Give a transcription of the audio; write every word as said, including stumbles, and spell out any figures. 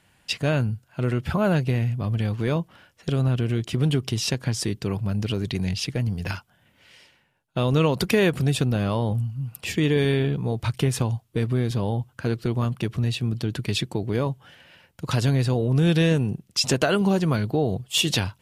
시간 하루를 평안하게 마무리하고요. 새로운 하루를 기분 좋게 시작할 수 있도록 만들어드리는 시간입니다. 아, 오늘은 어떻게 보내셨나요? 휴일을 뭐 밖에서 외부에서 가족들과 함께 보내신 분들도 계실 거고요. 또 가정에서 오늘은 진짜 다른 거 하지 말고 쉬자.